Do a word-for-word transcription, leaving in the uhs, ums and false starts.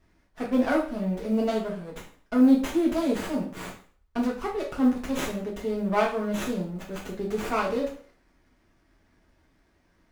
had been opened in the neighbourhood only two days since, and a public competition between rival machines was to be decided.